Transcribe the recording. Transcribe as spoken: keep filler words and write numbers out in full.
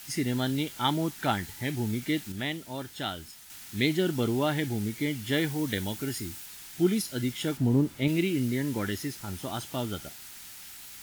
सिनेमांनी Amod can't hey भुमिकेंत man or Charles, major Barua हे भुमिकेंत जय हो democracy, police अधीक्षक म्हणून एंग्री इंडियन गॉडेसेस हांचो आस्पाव जाता.